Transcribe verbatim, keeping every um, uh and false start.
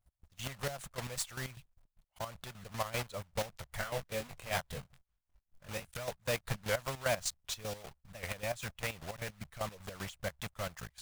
The geographical mystery haunted the minds of both the count and the captain, and they felt they could never rest till they had ascertained what had become of their respective countries.